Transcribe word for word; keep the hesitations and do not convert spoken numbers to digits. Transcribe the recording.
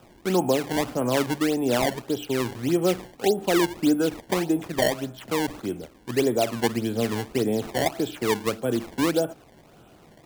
e no Banco Nacional de D N A de pessoas vivas ou falecidas com identidade desconhecida. O delegado da Divisão de Referência à Pessoa Desaparecida